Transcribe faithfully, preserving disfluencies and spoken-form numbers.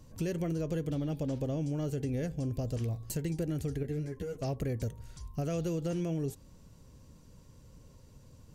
Clear பண்ணதுக்கப்புறம் இப்போ நம்ம என்ன பண்ண போகிறோம், மூணாவது செட்டிங்கை ஒன்று பார்த்துடலாம். செட்டிங் பேர் நான் சொல்லிட்டு கேட்டீங்கன்னா நெட்வொர்க் ஆப்ரேட்டர். அதாவது உதாரணமாக உங்களுக்கு